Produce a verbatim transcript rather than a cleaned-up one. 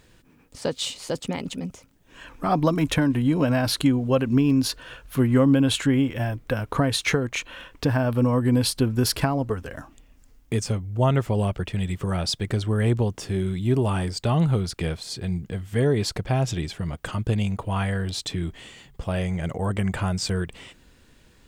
such such management. Rob, let me turn to you and ask you what it means for your ministry at uh, Christ Church to have an organist of this caliber there. It's a wonderful opportunity for us because we're able to utilize Dong Ho's gifts in various capacities, from accompanying choirs to playing an organ concert.